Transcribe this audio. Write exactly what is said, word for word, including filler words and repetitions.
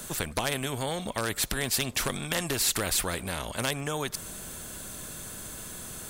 and buy a new home are experiencing tremendous stress right now, and I know it's